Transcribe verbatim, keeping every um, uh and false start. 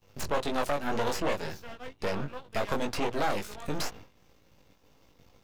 Spotting auf ein anderes Level. Denn er kommentiert live im